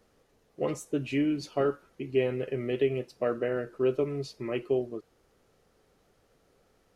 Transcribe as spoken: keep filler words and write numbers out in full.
Once the Jew's harp began emitting its barbaric rhythms, Michael was